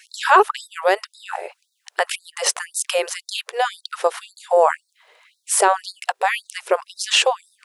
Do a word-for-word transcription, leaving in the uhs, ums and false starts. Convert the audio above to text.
Half a year went by, and in the distance came the deep note of a fine horn, sounding apparently from off the shore.